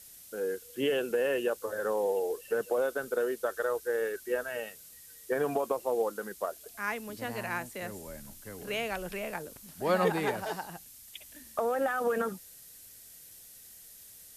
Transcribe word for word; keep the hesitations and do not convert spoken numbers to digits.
eh, sí el de ella, pero después de esta entrevista creo que tiene tiene un voto a favor de mi parte. Ay, muchas gracias. Qué bueno, qué bueno. Riégalo, riégalo. Buenos días. Hola, buenos